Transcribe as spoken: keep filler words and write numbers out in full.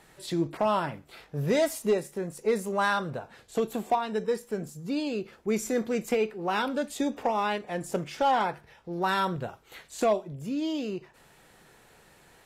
two prime. This distance is lambda. So to find the distance d, we simply take lambda two prime and subtract lambda. So d